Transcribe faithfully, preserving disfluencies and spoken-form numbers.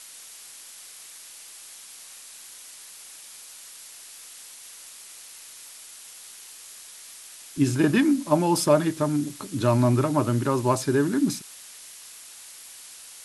İzledim ama o sahneyi tam canlandıramadım. Biraz bahsedebilir misin?